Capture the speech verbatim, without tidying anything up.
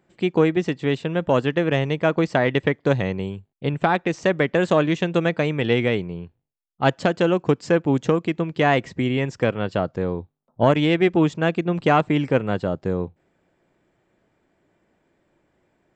कि कोई भी सिचुएशन में पॉजिटिव रहने का कोई साइड इफ़ेक्ट तो है नहीं। इनफैक्ट इससे बेटर सॉल्यूशन तुम्हें कहीं मिलेगा ही नहीं। अच्छा चलो खुद से पूछो कि तुम क्या एक्सपीरियंस करना चाहते हो, और ये भी पूछना कि तुम क्या फील करना चाहते हो।